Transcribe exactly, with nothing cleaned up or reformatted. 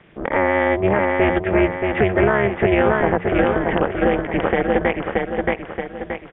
And you have to be able to read between the lines, and you also have to listen to what's going to be said, the next set, the next set, the next set.